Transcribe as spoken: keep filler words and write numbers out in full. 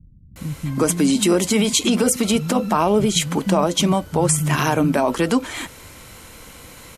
Gospođi Đorđević i gospođi Topalović putovat ćemo po starom Beogradu,